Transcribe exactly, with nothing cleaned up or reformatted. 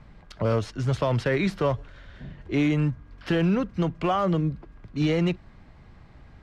z naslovom Vse je isto. In trenutno v planu je nek